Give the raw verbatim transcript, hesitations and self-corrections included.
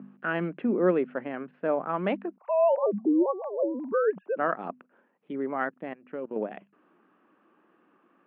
I'm too early for him, so I'll make a are up, he remarked and drove away.